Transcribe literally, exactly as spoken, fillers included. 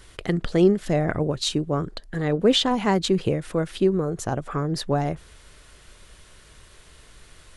and plain fare are what you want, and I wish I had you here for a few months out of harm's way.